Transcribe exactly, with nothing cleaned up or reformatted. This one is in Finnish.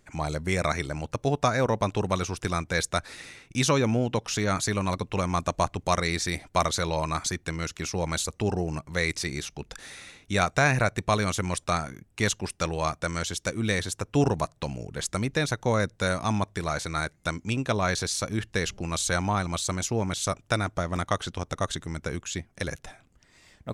maille vierahille, mutta puhutaan Euroopan turvallisuustilanteesta. Isoja muutoksia silloin alkoi tulemaan, tapahtui Pariisi, Barcelona, sitten myöskin Suomessa Turun veitsi-iskut. Ja tämä herätti paljon semmoista keskustelua tämmöisestä yleisestä turvattomuudesta. Miten sä koet ammattilaisena, että minkälaisessa yhteiskunnassa ja maailmassa me Suomessa tänä päivänä kaksituhattakaksikymmentäyksi eletään? No